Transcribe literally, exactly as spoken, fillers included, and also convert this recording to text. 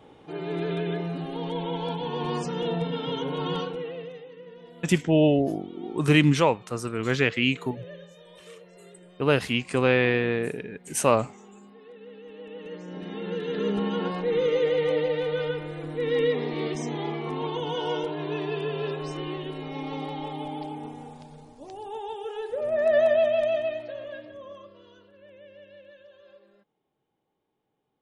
É tipo o Dream Job, estás a ver? O gajo é rico. Ele é rico, ele é... sei lá.